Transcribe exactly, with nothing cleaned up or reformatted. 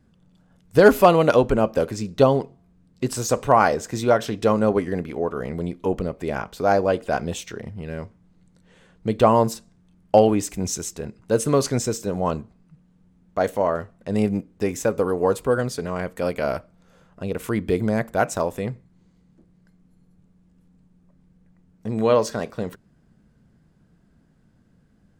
They're a fun one to open up, though, because you don't, it's a surprise, because you actually don't know what you're going to be ordering when you open up the app. So I like that mystery, you know. McDonald's, always consistent. That's the most consistent one by far. And they they set up the rewards program, so now I have like a, I get a free Big Mac. That's healthy. And what else can I claim for?